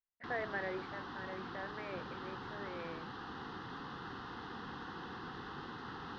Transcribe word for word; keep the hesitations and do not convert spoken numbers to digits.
deja de maravilla- maravillarme el hecho de